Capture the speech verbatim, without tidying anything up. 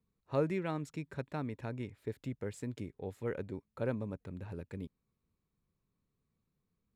ꯍꯜꯗꯤꯔꯥꯝꯁꯀꯤ ꯈꯠꯇꯥ ꯃꯤꯊꯥꯒꯤ fifty ꯄꯔꯁꯦꯟꯠꯀꯤ offer ꯑꯗꯨ ꯀꯔꯝꯕ ꯃꯇꯝꯗ ꯍꯜꯂꯛꯀꯅꯤ?